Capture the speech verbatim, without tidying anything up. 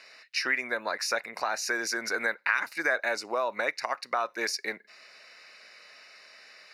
treating them like second-class citizens. And then after that as well, Meg talked about this in